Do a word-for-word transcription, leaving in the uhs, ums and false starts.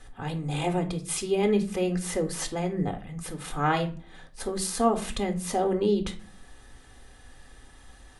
I never did see anything so slender and so fine, so soft and so neat.